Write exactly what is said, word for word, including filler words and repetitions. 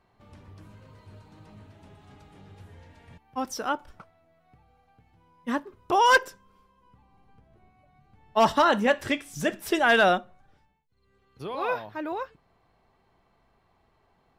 Haut sie ab. Die hat ein Boot! Oha, die hat Trick siebzehn, Alter! So. Oh, hallo?